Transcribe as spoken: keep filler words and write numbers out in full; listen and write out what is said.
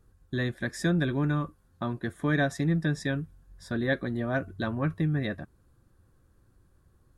La infracción de alguno, aunque fuera sin intención, solía conllevar la muerte inmediata.